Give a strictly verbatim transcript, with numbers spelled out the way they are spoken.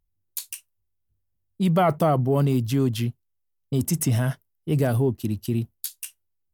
ibe atọ abụọ na-eji oji, n'etiti ha ị ga-ahụ okirikiri.